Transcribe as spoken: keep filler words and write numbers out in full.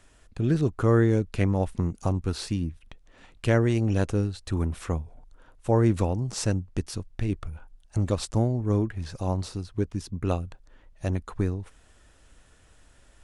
The little courier came often unperceived, carrying letters to and fro, for Yvonne sent bits of paper, and Gaston wrote his answers with his blood and a quill.